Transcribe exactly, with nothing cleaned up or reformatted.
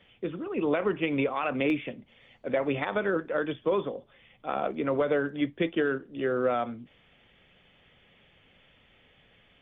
is really leveraging the automation that we have at our, our disposal. Uh, you know, whether you pick your your um,